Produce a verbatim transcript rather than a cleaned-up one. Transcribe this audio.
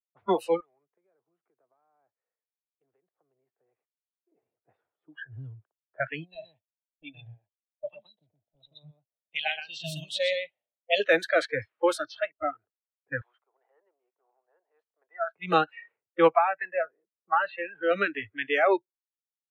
at få nogen. Susan hed hun. Karina. Det er lang tid siden hun sagde, at alle danskere skal få sig tre børn. Det er huske, hun havde nemlig ikke nogen. Hun havde en hest, men det er også lige meget. Det var bare den der, meget sjældent hører man det, men det er jo